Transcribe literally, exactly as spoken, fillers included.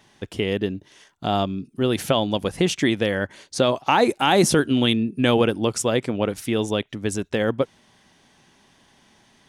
a kid and um, really fell in love with history there. So I, I certainly know what it looks like and what it feels like to visit there. But